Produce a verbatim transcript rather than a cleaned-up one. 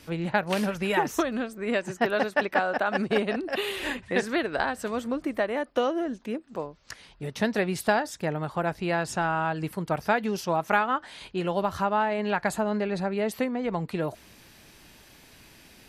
Villar, buenos días. Buenos días, es que lo has explicado tan bien. Es verdad, somos multitarea todo el tiempo. Yo he hecho entrevistas que a lo mejor hacías al difunto Arzallus o a Fraga y luego bajaba en la casa donde les había esto y me lleva un kilo